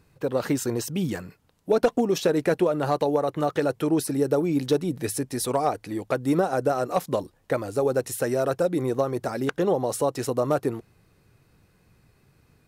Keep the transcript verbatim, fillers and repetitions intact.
الرخيص نسبيا. وتقول الشركة أنها طورت ناقل التروس اليدوي الجديد ذي الست سرعات ليقدم أداء أفضل، كما زودت السيارة بنظام تعليق ومصات صدمات